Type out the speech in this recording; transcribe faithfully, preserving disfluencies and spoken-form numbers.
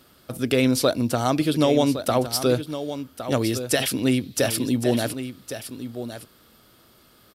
the game that's letting them down, because no one doubts the, you know, he has definitely, definitely won everything. Definitely won everything.